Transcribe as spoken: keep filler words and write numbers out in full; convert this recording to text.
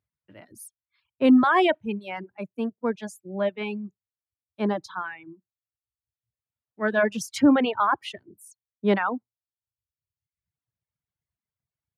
it is. In my opinion, I think we're just living in a time where there are just too many options, you know?